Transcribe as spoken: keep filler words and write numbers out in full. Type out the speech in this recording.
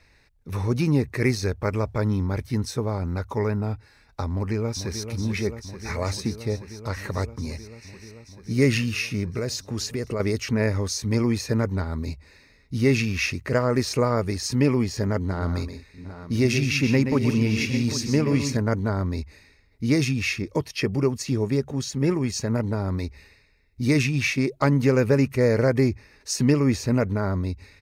V hodině krize padla paní Martincová na kolena a modlila se z knížek hlasitě a chvatně. Ježíši, blesku světla věčného, smiluj se nad námi. Ježíši, králi slávy, smiluj se nad námi. Ježíši, nejpodivnější, smiluj se nad námi. Ježíši, Otče budoucího věku, smiluj se nad námi. Ježíši, anděle veliké rady, smiluj se nad námi.